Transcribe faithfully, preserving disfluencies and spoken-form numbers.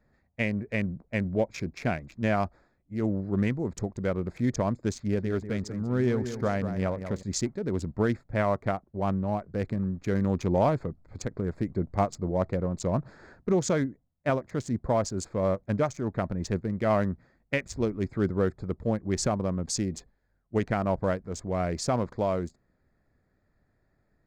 and and and what should change. Now, you'll remember, we've talked about it a few times, this year there has been some real strain in the electricity sector. There was a brief power cut one night back in June or July for particularly affected parts of the Waikato and so on. But also electricity prices for industrial companies have been going absolutely through the roof, to the point where some of them have said, we can't operate this way. Some have closed.